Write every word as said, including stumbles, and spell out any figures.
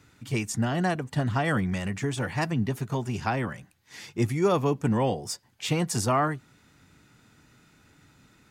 indicates nine out of ten hiring managers are having difficulty hiring. If you have open roles, chances are